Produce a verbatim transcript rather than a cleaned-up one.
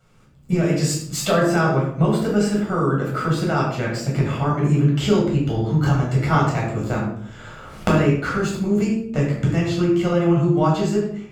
You know, it just starts out with most of us have heard of cursed objects that can harm and even kill people who come into contact with them. But a cursed movie that could potentially kill anyone who watches it